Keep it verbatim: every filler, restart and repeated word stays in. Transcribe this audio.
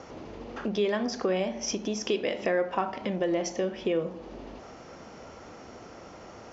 Geylang Square, Cityscape at Farrer Park and Balestier Hill.